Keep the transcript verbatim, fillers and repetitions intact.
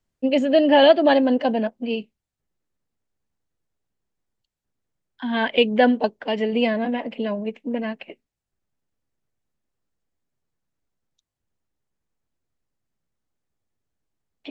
तुम किसी दिन घर आओ, तुम्हारे मन का बनाऊंगी। हाँ एकदम पक्का, जल्दी आना, मैं खिलाऊंगी तुम बना के।